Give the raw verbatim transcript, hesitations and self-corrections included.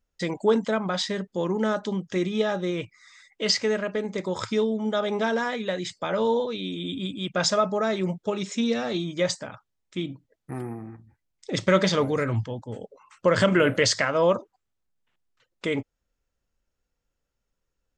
se encuentran va a ser por una tontería de... Es que de repente cogió una bengala y la disparó y, y- y pasaba por ahí un policía y ya está. Fin. Mm, Espero que se le ocurran pues, un poco. Por ejemplo, el pescador, que